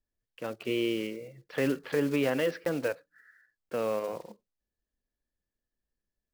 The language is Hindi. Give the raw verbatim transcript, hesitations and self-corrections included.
क्योंकि थ्रिल थ्रिल भी है ना इसके अंदर। तो